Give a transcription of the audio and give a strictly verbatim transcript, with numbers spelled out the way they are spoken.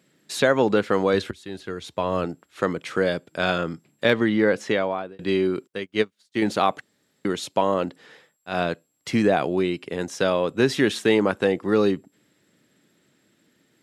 several different ways for students to respond from a trip. Um, every year at C I Y, they do they give students the opportunity to respond uh, to that week. And so this year's theme, I think, really